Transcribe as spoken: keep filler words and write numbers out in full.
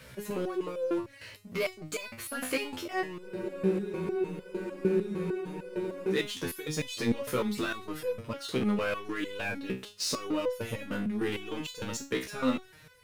There's more and more de- depth, I think. And... It's, it's interesting what films land with him. Like Swing the Whale really landed so well for him and really launched him as a big talent.